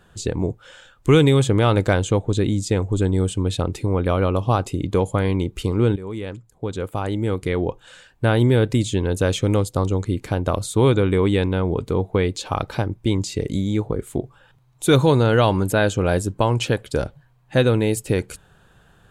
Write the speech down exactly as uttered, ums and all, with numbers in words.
节目。不论你有什么样的感受或者意见，或者你有什么想听我聊聊的话题，都欢迎你评论留言或者发 email 给我。那 email 的地址呢，在 show notes 当中可以看到，所有的留言呢我都会查看并且一一回复。最后呢，让我们再来一首来自 Bone Check 的 Hedonistic。